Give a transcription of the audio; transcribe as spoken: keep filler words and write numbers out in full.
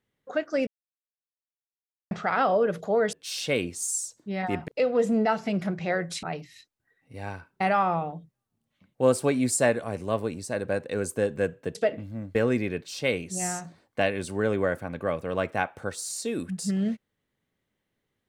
quickly. Proud, of course. Chase. Yeah. The... It was nothing compared to life. Yeah. At all. Well, it's what you said. Oh, I love what you said about it was the the the but, mm-hmm. ability to chase. Yeah. That is really where I found the growth, or like that pursuit. Mm-hmm.